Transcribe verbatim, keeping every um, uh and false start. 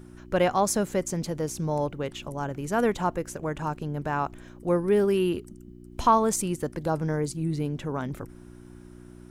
but it also fits into this mold, which a lot of these other topics that we're talking about were really policies that the governor is using to run for.